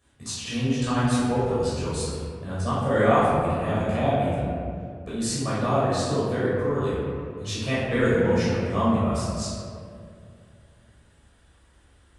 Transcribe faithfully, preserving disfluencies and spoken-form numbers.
It's changed times for both of us, Joseph, and it's not very often we can have a cab even. But you see, my daughter is still very poorly, and she can't bear the motion of the omnibuses.